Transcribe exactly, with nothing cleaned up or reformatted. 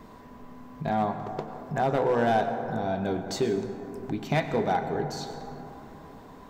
Now, now that we're at uh, node two, we can't go backwards